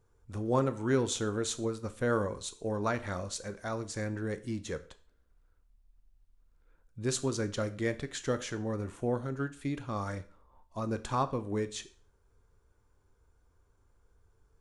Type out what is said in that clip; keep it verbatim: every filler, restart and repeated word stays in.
The one of real service was the Pharos, or lighthouse, at Alexandria, Egypt. This was a gigantic structure more than four hundred feet high, on the top of which